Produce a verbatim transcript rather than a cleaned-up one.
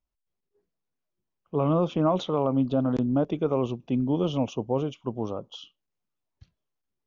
La nota final serà la mitjana aritmètica de les obtingudes en els supòsits proposats.